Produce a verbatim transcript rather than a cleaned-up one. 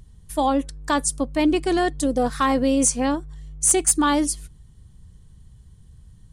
fault cuts perpendicular to the highways here, six miles